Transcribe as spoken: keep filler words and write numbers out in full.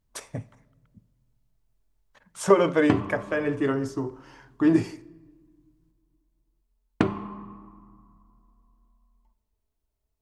Solo per il caffè nel tiramisù. Quindi